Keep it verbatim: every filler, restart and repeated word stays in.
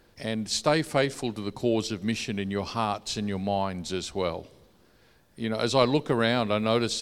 And stay faithful to the cause of mission in your hearts and your minds as well. You know, as I look around, I notice